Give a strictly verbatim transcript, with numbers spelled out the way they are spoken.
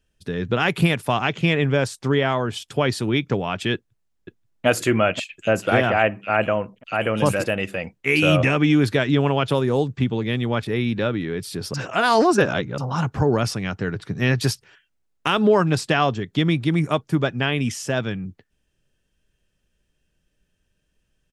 days, but I can't fo- I can't invest three hours twice a week to watch it. That's too much. That's yeah. I, I I don't I don't Plus invest anything. A E W so. has got, you want to watch all the old people again, you watch A E W. It's just like, I love it. I got a lot of pro wrestling out there that's, and it just, I'm more nostalgic. Give me give me up to about ninety-seven.